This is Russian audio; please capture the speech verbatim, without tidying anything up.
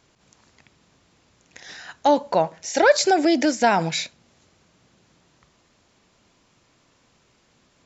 okko срочно выйду замуж